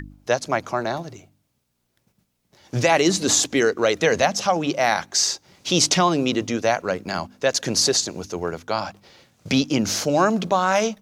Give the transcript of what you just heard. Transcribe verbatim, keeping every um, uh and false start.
That's my carnality. That is the Spirit right there. That's how he acts. He's telling me to do that right now. That's consistent with the Word of God. Be informed by